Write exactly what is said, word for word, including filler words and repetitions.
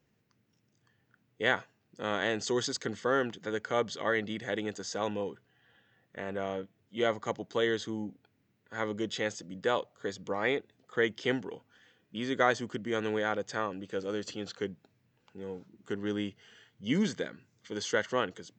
Yeah, uh, and sources confirmed that the Cubs are indeed heading into sell mode. And uh, you have a couple players who have a good chance to be dealt. Kris Bryant, Craig Kimbrel. These are guys who could be on their way out of town because other teams could, you know, could really use them for the stretch run. Because